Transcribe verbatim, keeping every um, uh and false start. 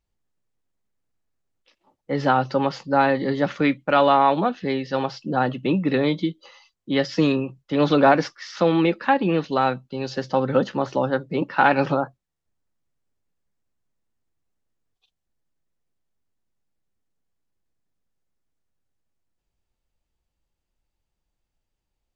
Exato, é uma cidade. Eu já fui para lá uma vez. É uma cidade bem grande e assim tem uns lugares que são meio carinhos lá. Tem os restaurantes, umas lojas bem caras lá.